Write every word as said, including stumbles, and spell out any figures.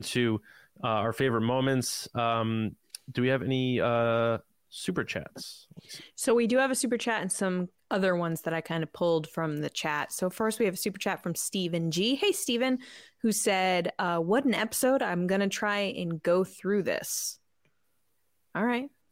to uh, our favorite moments. Um, do we have any uh, super chats? So we do have a super chat and some other ones that I kind of pulled from the chat. So first we have a super chat from Stephen G. Hey, Stephen, who said, uh, what an episode. I'm going to try and go through this. All right.